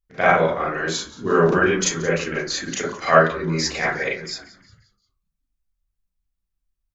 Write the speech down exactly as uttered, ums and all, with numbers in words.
battle honors were awarded to regiments who took part in these campaigns.